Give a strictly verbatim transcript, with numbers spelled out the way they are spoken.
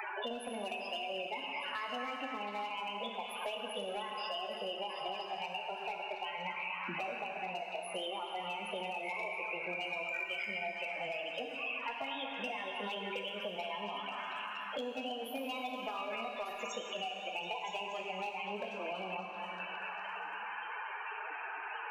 Ini senang share ചെയ്ത് ആദ്യമായിട്ട് കാണുന്നവരാണെങ്കിൽ സബ്സ്ക്രൈബ് ചെയ്യുക, ഷെയർ ചെയ്യുക, അതോടൊപ്പം തന്നെ തൊട്ടടുത്ത് കാണുന്ന ബെൽ ബട്ടൺ പ്രസ് ചെയ്യുക. അപ്പോൾ ഞാൻ ചെയ്യുന്ന എല്ലാ റെസിപ്പീസിന്റെ നോട്ടിഫിക്കേഷൻ നിങ്ങൾക്ക് കിട്ടുന്നതായിരിക്കും. അപ്പോൾ ഈ ഇതിന് ആവശ്യമായ ഇൻഗ്രീഡിയൻസ് എന്തെല്ലാം നോക്കാം. ഇൻഗ്രീഡിയൻസ് ഞാൻ ഒരു ബൗളിൽ കുറച്ച് ചിക്കൻ എടുത്തിട്ടുണ്ട്, അതേപോലെ തന്നെ രണ്ട് സ്പൂൺ